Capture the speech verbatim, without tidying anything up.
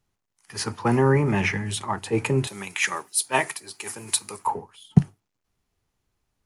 Disciplinary measures are taken to make sure respect is given to the course.